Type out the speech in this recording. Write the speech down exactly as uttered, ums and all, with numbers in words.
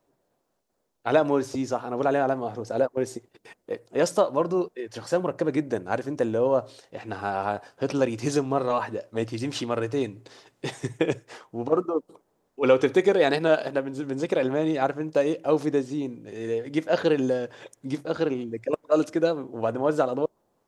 علاء مرسي صح، انا بقول عليه علاء محروس، علاء مرسي. يا اسطى برضه شخصيه مركبه جدا، عارف انت اللي هو احنا ه- ه- هتلر يتهزم مره واحده ما يتهزمش مرتين. وبرضه ولو تفتكر يعني احنا احنا بنز- بنذاكر الماني، عارف انت ايه او في دازين، جه في اخر ال... جه في اخر الكلام خالص كده، وبعد ما وزع الادوار